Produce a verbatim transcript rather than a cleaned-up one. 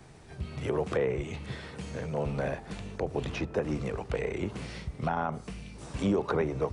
di europei, eh, non eh, proprio di cittadini europei, ma io credo